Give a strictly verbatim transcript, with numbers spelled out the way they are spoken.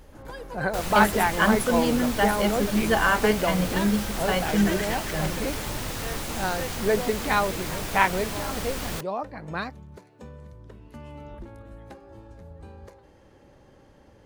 Es ist anzunehmen, dass er für diese Arbeit eine ähnliche Zeit benötigt hat. Lên trên cao thì càng lên cao thế càng gió càng mát.